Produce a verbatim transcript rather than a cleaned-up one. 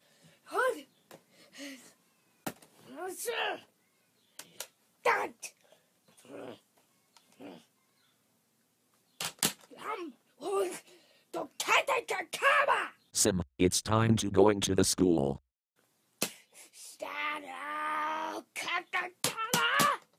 Hard. Dad. Sim, it's time to going to the school. Stand up.